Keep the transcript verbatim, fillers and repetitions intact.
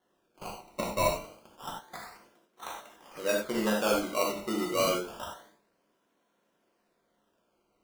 So that's pretty much all we, all we guys.